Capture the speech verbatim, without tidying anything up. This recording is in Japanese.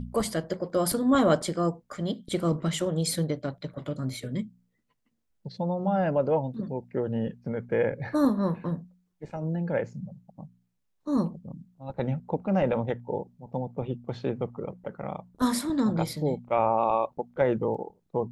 引っ越したってことは、その前は違う国、違う場所に住んでたってことなんですよね。その前までは本当うん。東京に住んでて、うんうんうん。でさんねんくらい住んだのかな。うん。多分なんか日本国内でも結構、もともと引っ越し族だったから、あ、そうななんか福んですね。岡、北海道、東